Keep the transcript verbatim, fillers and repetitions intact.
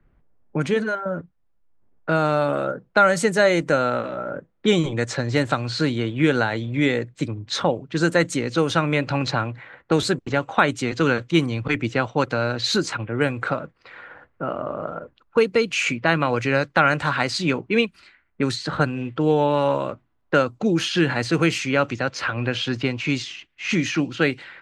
我觉得，呃，当然现在的电影的呈现方式也越来越紧凑，就是在节奏上面，通常都是比较快节奏的电影会比较获得市场的认可。呃，会被取代吗？我觉得，当然它还是有，因为有时很多的故事还是会需要比较长的时间去叙叙述，所以